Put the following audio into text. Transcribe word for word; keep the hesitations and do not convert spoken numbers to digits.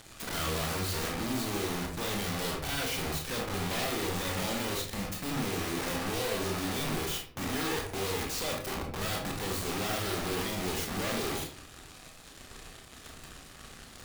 Our lives are easily inflaming their passions, kept embodying them almost continually at war with the English, the Iroquois accepted, not because the latter were English brothers,